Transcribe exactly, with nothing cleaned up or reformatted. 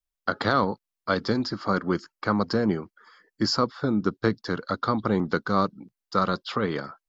A cow, identified with Kamadhenu, is often depicted accompanying the god Dattatreya.